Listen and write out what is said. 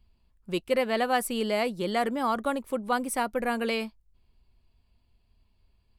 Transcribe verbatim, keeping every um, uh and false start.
விக்கிற விலைவாசியில எல்லாருமே organic food வாங்கி சாப்பிடுறாங்களே.